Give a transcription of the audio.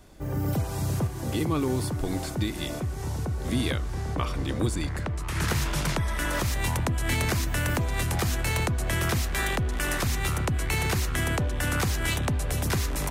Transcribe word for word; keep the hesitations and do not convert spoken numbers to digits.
gemallos punkt de. Wir machen die Musik.